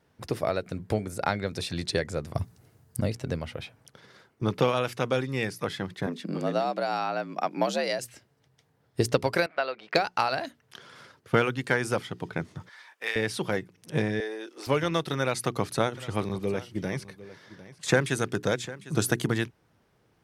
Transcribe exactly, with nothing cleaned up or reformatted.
punktów, ale ten punkt z Anglią to się liczy jak za dwa. No i wtedy masz osiem. No to, ale w tabeli nie jest osiem, chciałem ci powiedzieć. No dobra, ale a może jest. Jest to pokrętna logika, ale... Twoja logika jest zawsze pokrętna. E, słuchaj, e, zwolniono trenera Stokowca, przechodząc do Lechii Gdańsk. Chciałem cię zapytać, to jest taki będzie